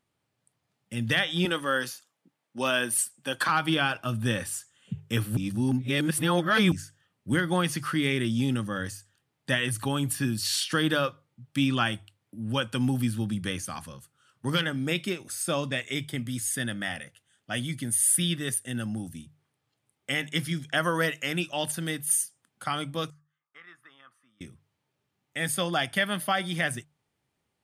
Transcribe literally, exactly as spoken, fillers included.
in that universe was the caveat of this. If we get Miss Neil Graves, we're going to create a universe that is going to straight up be like what the movies will be based off of. We're going to make it so that it can be cinematic. Like you can see this in a movie. And if you've ever read any Ultimates comic book, it is the M C U. And so like Kevin Feige has an